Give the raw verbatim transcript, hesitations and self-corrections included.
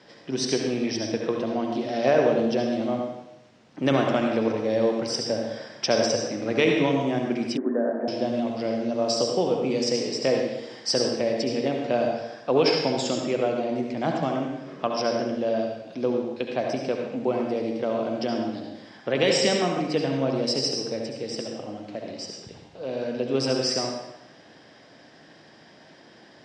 دروستکردنی لیژنەکە کەوتە مانگی ئایا و لەنجانی ئەمە نەماتوانین لەو ڕێگایەوە پرسەکە چارەسەر بکەین. ڕێگای دووەمیان بریتی بوو لە ئەنجامی هەڵبژاردننی ڕاستەوخۆ بە پی ئەس ئەی ئێستای سەرۆکایەتی هەرێم کە ئەوەش کۆمیسیۆن پێی ڕاگەیاندین کە ناتوانن هەڵبژاردن لەو کاتی کە بۆیان دیاریکراوە ئەنجام بدەن. ڕێگای سێیەمان بریتە لە هەموار یاسای سەرۆکایەتی کە ئێستا لە پەرلەمانکاری لەسەر لە دوو هەزار و سێ